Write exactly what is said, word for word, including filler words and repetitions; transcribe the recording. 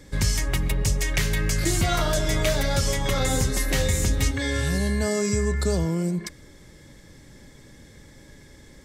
And I know you were going